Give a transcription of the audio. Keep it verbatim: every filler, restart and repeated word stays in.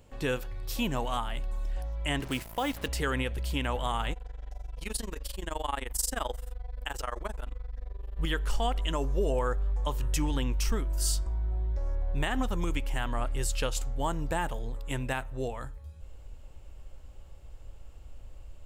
Kino Eye, and we fight the tyranny of the Kino Eye using the Kino Eye itself as our weapon. We are caught in a war of dueling truths. Man with a Movie Camera is just one battle in that war.